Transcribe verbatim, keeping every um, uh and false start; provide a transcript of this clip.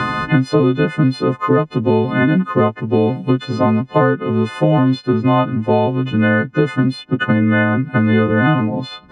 And so the difference of corruptible and incorruptible, which is on the part of the forms, does not involve a generic difference between man and the other animals.